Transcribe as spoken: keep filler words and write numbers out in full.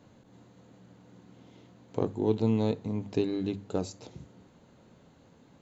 погода на интелликаст